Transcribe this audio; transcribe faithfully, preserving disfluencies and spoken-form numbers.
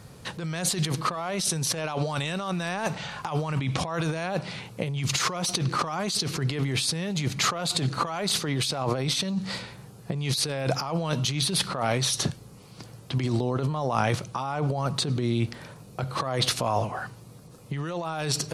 the message of Christ and said, I want in on that. I want to be part of that. And you've trusted Christ to forgive your sins. You've trusted Christ for your salvation. And you've said, I want Jesus Christ to be Lord of my life. I want to be a Christ follower. You realized